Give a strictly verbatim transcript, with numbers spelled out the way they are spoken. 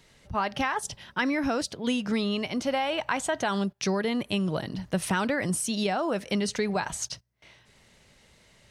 Podcast. I'm your host, Lee Green, and today I sat down with Jordan England, the founder and C E O of Industry West.